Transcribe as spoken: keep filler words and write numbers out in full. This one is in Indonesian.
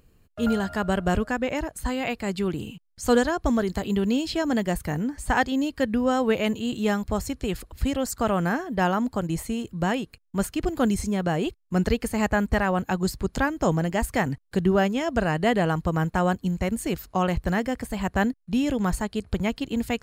Inilah kabar baru K B R, saya Eka Juli. Saudara, pemerintah Indonesia menegaskan saat ini kedua W N I yang positif virus corona dalam kondisi baik. Meskipun kondisinya baik, Menteri Kesehatan Terawan Agus Putranto menegaskan keduanya berada dalam pemantauan intensif oleh tenaga kesehatan di Rumah Sakit Penyakit Infeksi